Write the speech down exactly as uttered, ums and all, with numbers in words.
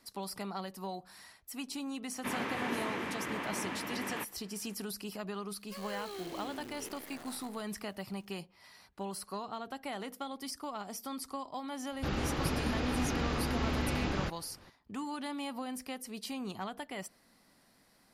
s Polskem a Litvou. Cvičení by se celkem mělo účastnit asi čtyřicet tři tisíc ruských a běloruských vojáků, ale také stovky kusů vojenské techniky. Polsko, ale také Litva, Lotyšsko a Estonsko omezili v blízkosti hranice s Běloruskem letecký provoz. Důvodem je vojenské cvičení, ale také